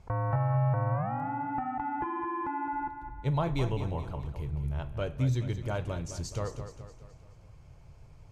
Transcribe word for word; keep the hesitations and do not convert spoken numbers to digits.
It might be a little more complicated than that, but these are good guidelines to start with.